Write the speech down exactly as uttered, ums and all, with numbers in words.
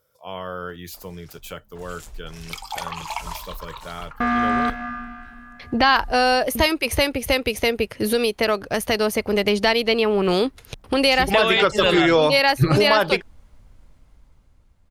are you still need to check the work and, and, and stuff like that. You know what? Da, uh, stai un pic, stai un pic, stai un pic, stai un pic. Zumi, te rog, stai două secunde. Deci Dani Deni e unu. Unde era Scott? Unde era Scott?